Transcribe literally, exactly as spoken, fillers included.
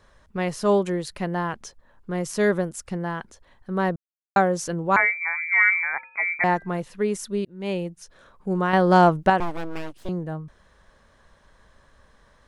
My soldiers cannot, my servants cannot, and my bars and wives back my three sweet maids, whom I love better than my kingdom.